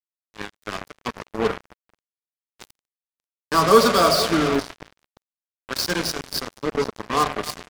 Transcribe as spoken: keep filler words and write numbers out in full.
Now, those of us who are citizens of liberal democracy